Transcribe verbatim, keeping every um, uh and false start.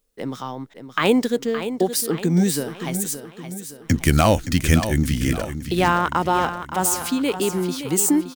im Raum. Ein Drittel Obst und Gemüse heißt es. Genau, die kennt irgendwie jeder. Ja, aber was viele eben nicht wissen,